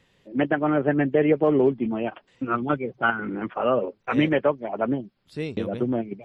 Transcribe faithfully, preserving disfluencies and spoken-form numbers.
metan con el cementerio por lo último ya. Normal que están enfadados. A mí eh. me toca también. Sí, okay.